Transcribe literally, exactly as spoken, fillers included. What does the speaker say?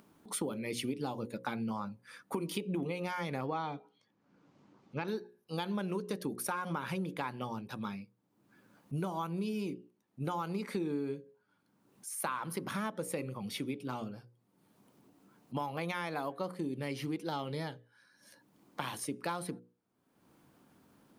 ส่วนในชีวิตเราเกี่ยวกับการนอนคุณคิดดูง่ายๆนะว่างั้นงั้นมนุษย์จะถูกสร้างมาให้มีการนอนทำไมนอนนี่นอนนี่คือ สามสิบห้าเปอร์เซ็นต์ ของชีวิตเรานะมองง่ายๆแล้วก็คือในชีวิตเราเนี่ย แปดสิบ เก้าสิบ